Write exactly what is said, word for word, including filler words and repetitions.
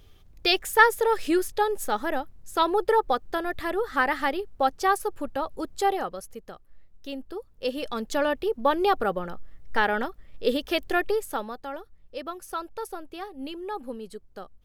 ଟେକ୍ସାସ୍‌ର Houston ସହର ସମୁଦ୍ର ପତ୍ତନଠାରୁ ହାରାହାରି ପଚାଶ ଫୁଟ ଉଚ୍ଚରେ ଅବସ୍ଥିତ, କିନ୍ତୁ ଏହି ଅଞ୍ଚଳଟି ବନ୍ୟାପ୍ରବଣ, କାରଣ ଏହି କ୍ଷେତ୍ରଟି ସମତଳ ଏବଂ ସନ୍ତସନ୍ତିଆ ନିମ୍ନ ଭୂମିଯୁକ୍ତ ।